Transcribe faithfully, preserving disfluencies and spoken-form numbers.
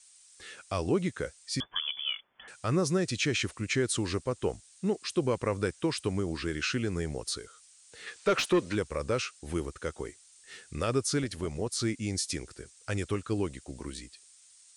А логика, она, знаете, чаще включается уже потом, ну, чтобы оправдать то, что мы уже решили на эмоциях. Так что для продаж вывод какой? Надо целить в эмоции и инстинкты, а не только логику грузить.